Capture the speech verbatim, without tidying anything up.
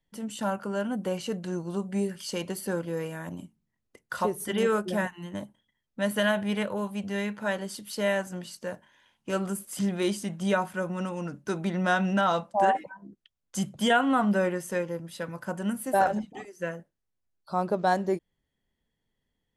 Tüm şarkılarını dehşet duygulu bir şeyde söylüyor yani. Kaptırıyor Kesinlikle. kendini. Mesela biri o videoyu paylaşıp şey yazmıştı. Yıldız Tilbe işte diyaframını unuttu bilmem ne yaptı. Ciddi anlamda öyle söylemiş ama kadının sesi Ben aşırı güzel. kanka ben de